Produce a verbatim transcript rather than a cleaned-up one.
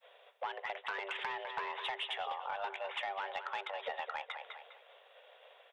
One could find friends by a search tool or look through one's acquaintances' acquaintance.